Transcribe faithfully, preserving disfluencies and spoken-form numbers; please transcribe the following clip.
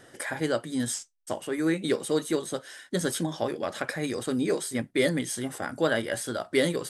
开黑的毕竟是少数，因为有时候就是认识亲朋好友吧，他开黑有时候你有时间，别人没时间，反过来也是的，别人有